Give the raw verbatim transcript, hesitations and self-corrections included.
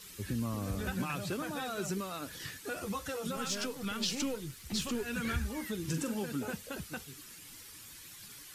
فيما ما عرفتش انا ما زعما باقي راه شفتو ما شفتو شفتو انا مع مغوفل انت مغوفل